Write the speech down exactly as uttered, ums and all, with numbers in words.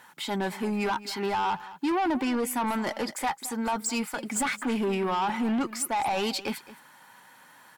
of who you actually are. You want to be with someone that accepts and loves you for exactly who you are, who looks their age. If